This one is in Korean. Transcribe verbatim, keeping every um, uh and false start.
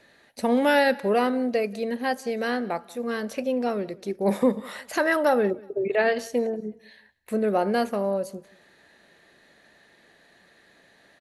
정말 보람되긴 하지만 막중한 책임감을 느끼고 사명감을 느끼고 일하시는 분을 만나서 진